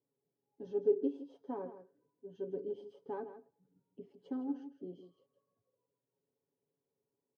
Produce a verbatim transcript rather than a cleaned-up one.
Żeby iść tak, żeby iść tak i wciąż iść.